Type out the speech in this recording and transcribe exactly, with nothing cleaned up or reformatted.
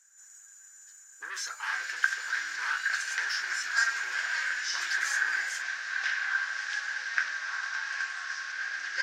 Lewis arbeitet für ein Marktforschungsinstitut nach T fünf.